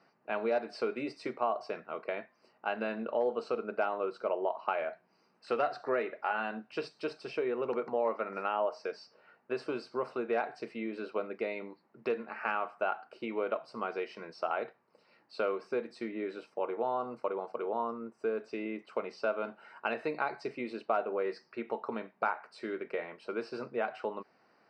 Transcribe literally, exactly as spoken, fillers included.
And we added so these two parts in, okay? And then all of a sudden the downloads got a lot higher. So that's great. And just, just to show you a little bit more of an analysis, this was roughly the active users when the game didn't have that keyword optimization inside. So thirty-two users, forty-one, forty-one, forty-one, thirty, twenty-seven. And I think active users, by the way, is people coming back to the game. So this isn't the actual number.